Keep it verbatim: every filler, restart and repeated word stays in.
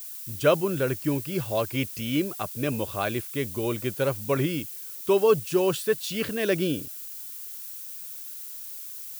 जब उन लड़कियों की हॉकी टीम अपने मुखालिफ के गोल की तरफ बढ़ी तो वो जोश से चीखने लगीं।